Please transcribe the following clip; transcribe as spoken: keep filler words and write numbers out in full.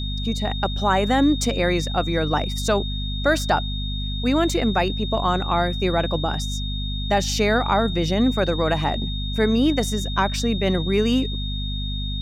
you to apply them to areas of your life. So first up, we want to invite people on our theoretical bus that share our vision for the road ahead. For me, this has actually been really